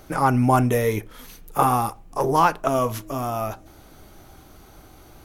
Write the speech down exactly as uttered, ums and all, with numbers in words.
on Monday, uh, a lot of uh,